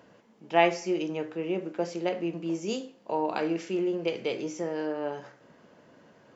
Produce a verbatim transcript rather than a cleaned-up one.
drives you in your career because you like being busy or are you feeling that that is a